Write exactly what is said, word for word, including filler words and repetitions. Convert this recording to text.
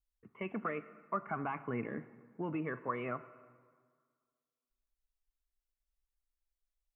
Take a break or come back later. We'll be here for you.